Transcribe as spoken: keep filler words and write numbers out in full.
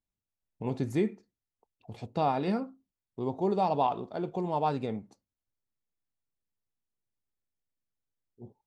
ونقطه زيت، وتحطها عليها، ويبقى كل ده على بعض، وتقلب كله مع بعض جامد.